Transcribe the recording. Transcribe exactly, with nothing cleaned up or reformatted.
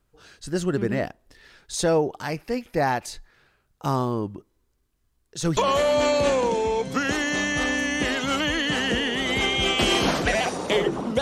So this would have been mm-hmm. it. So I think that, um, so he, oh,